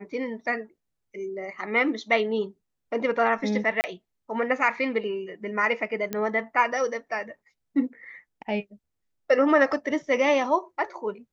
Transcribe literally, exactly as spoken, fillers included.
الحمامتين بتاع الحمام مش باينين، فانت ما تعرفيش مم. تفرقي. هما الناس عارفين بال... بالمعرفه كده ان هو ده بتاع ده وده بتاع ده. ايوه. فالمهم انا كنت لسه جايه اهو ادخل